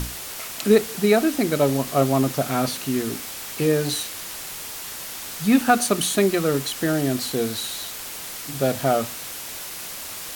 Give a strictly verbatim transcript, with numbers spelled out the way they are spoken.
The, the other thing that I, wa- I wanted to ask you is, you've had some singular experiences that have